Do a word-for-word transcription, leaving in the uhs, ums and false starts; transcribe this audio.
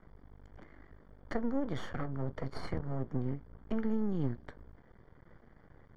Ты будешь работать сегодня или нет?